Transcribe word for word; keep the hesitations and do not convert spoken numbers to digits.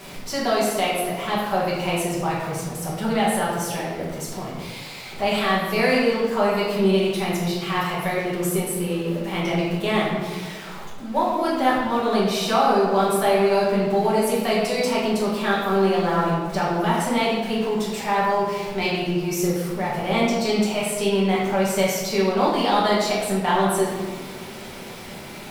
to those states that have COVID cases by Christmas. So I'm talking about South Australia at this point. They have very little COVID community transmission, have had very little since the, the pandemic began. What would that modelling show once they reopen borders if they do take into account only allowing double vaccinated people to travel, maybe the use of rapid antigen testing in that process too, and all the other checks and balances?